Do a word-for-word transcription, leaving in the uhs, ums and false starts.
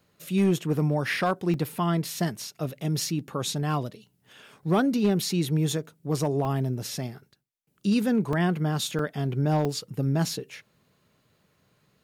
fused with a more sharply defined sense of M C personality. Run D M C's music was a line in the sand. Even Grandmaster and Mel's The Message